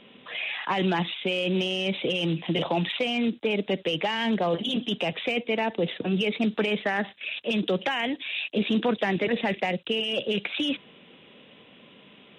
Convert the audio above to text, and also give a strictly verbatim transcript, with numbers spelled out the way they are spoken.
almacenes eh, de Home Center, Pepe Ganga, Olímpica, etcétera, pues son diez empresas en total. Es importante resaltar que existe